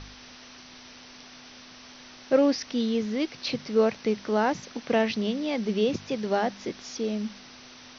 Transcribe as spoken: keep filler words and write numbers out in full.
Русский язык, четвертый класс, упражнение двести двадцать семь.